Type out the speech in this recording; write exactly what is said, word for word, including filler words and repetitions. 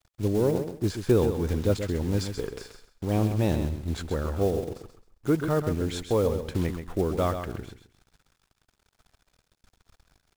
The world is filled with industrial misfits, round men in square holes, good carpenters spoiled to make poor doctors.